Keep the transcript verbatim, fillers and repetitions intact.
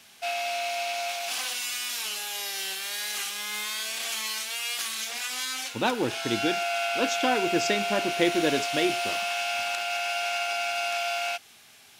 Well, that works pretty good. Let's try it with the same type of paper that it's made from.